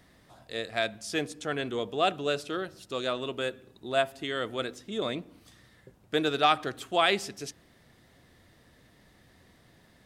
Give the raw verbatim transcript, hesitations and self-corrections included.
It had since turned into a blood blister. Still got a little bit left here of what it's healing. Been to the doctor twice. It just